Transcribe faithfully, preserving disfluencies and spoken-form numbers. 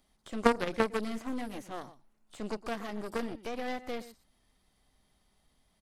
중국 외교부는 성명에서 중국과 한국은 때려야 뗄 수